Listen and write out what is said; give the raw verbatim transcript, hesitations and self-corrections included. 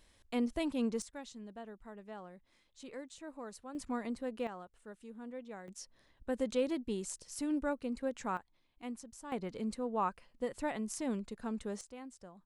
And thinking discretion the better part of valor, she urged her horse once more into a gallop for a few hundred yards, but the jaded beast soon broke into a trot and subsided into a walk that threatened soon to come to a standstill.